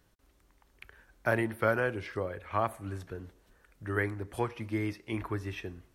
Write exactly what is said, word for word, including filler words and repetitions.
An inferno destroyed half of Lisbon during the Portuguese Inquisition.